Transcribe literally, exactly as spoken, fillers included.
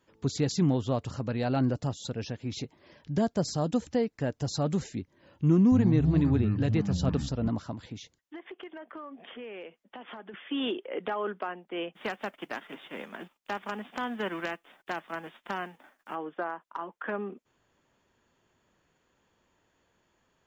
په سیاسي موضوعاتو خبريالان له تاسو سره شخې شي. دا تصادف دی که تصادف وي نو نور میرمنې ولې له دې تصادف سره نه مخامخ شي؟ زه فکر نکوم چې تصادفي ډول باندې سیاست کې داخل شویم. د افغانستان ضرورت، د افغانستان اوضاع او کوم